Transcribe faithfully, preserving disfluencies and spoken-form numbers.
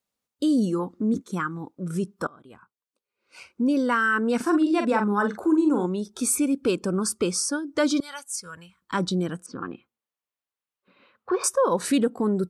Io mi chiamo Vittoria. Nella mia famiglia abbiamo alcuni nomi che si ripetono spesso da generazione a generazione. Questo filo conduttore